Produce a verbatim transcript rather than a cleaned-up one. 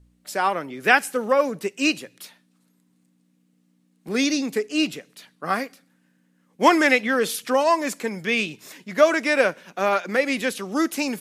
out on you. That's the road to Egypt. Leading to Egypt, right? One minute you're as strong as can be. You go to get a uh, maybe just a routine